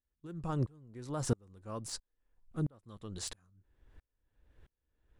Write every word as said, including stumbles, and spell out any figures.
Limpang Tung is lesser than the gods, and doth not understand.